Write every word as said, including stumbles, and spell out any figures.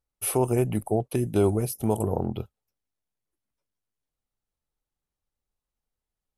Forêt du comté de Westmorland.